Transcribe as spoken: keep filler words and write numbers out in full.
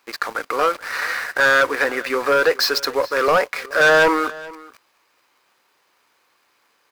please comment below uh, with any of your verdicts as to what they like. Um,